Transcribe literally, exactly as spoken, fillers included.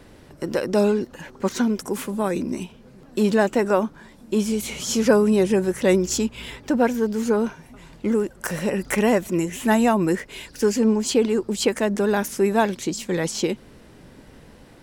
do, do początków wojny. I dlatego i ci żołnierze wyklęci to bardzo dużo krewnych, znajomych, którzy musieli uciekać do lasu i walczyć w lesie.